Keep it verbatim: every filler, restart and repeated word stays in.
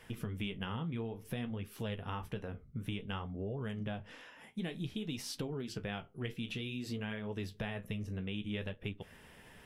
from Vietnam. Your family fled after the Vietnam War, and uh, you know, you hear these stories about refugees, you know, all these bad things in the media that people